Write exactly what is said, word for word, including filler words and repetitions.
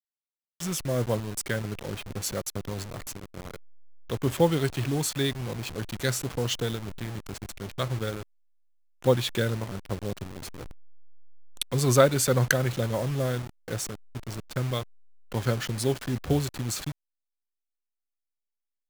Dieses Mal wollen wir uns gerne mit euch um das Jahr zweitausendachtzehn unterhalten. Doch bevor wir richtig loslegen und ich euch die Gäste vorstelle, mit denen ich das jetzt gleich machen werde, wollte ich gerne noch ein paar Worte loswerden. Unsere Seite ist ja noch gar nicht lange online, erst seit Mitte September, doch wir haben schon so viel positives Feedback